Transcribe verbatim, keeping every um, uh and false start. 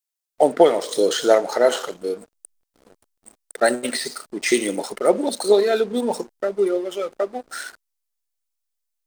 он понял, что Шридар Махарадж как бы проникся к учению Махапрабху. Он сказал: я люблю Махапрабху, я уважаю Прабху.